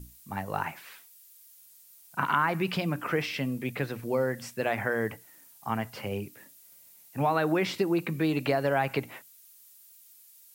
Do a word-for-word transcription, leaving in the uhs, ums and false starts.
my life. I became a Christian because of words that I heard on a tape. And while I wish that we could be together, I could